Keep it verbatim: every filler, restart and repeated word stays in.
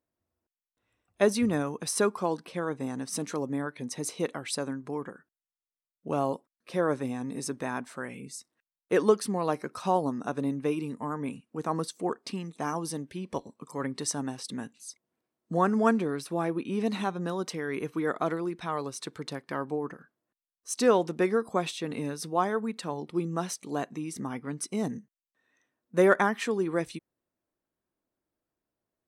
As you know, a so-called caravan of Central Americans has hit our southern border. Well, caravan is a bad phrase. It looks more like a column of an invading army with almost fourteen thousand people, according to some estimates. One wonders why we even have a military if we are utterly powerless to protect our border. Still, the bigger question is, why are we told we must let these migrants in? They are actually refugees.